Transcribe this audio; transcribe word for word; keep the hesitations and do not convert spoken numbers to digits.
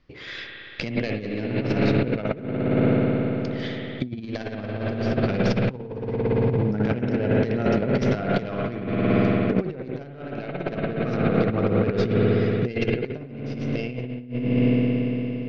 que en realidad no está súper raro. Y la demanda pues toca irse por una carretera alternativa que está que era horrible. Pero pues ya ahorita no arreglaron, ya puede pasar cualquier moto, pero sí. De hecho creo que también existe